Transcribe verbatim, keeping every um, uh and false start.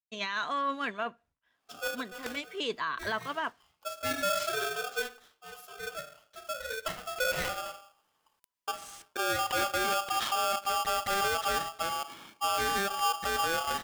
อย่างเงี้ยเออเหมือนแบบเหมือนฉันไม่ผิดอ่ะเราก็แบบ